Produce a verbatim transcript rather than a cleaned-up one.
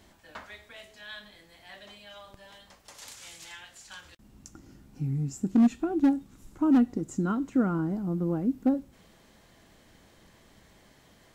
the brick red done and the ebony all done, and now it's time to... Here's the finished project. Product. It's not dry all the way, but